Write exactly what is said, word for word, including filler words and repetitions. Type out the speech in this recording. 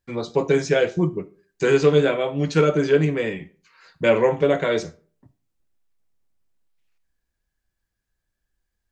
no es potencia de fútbol. Entonces eso me llama mucho la atención y me, me rompe la cabeza.